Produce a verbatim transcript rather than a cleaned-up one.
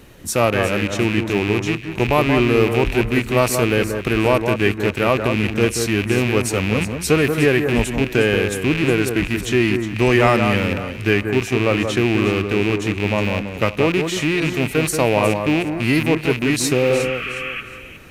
țară a Liceului Teologic. Probabil vor trebui clasele preluate de către alte unități de învățământ, să le fie recunoscute studiile, respectiv cei doi ani de cursuri la Liceul Teologic Romano-Catolic și, într-un fel sau altul, ei vor trebui să